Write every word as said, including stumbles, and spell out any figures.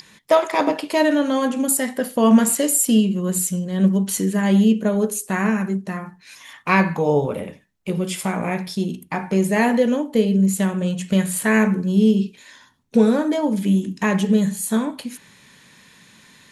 Então acaba que, querendo ou não, é de uma certa forma acessível, assim, né? Não vou precisar ir para outro estado e tal. Agora, eu vou te falar que, apesar de eu não ter inicialmente pensado em ir, quando eu vi a dimensão que